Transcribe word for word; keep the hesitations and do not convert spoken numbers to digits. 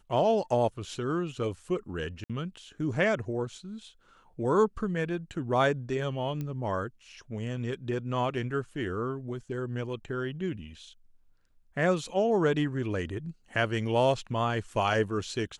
All officers of foot regiments who had horses were permitted to ride them on the march when it did not interfere with their military duties. As already related, having lost my five or six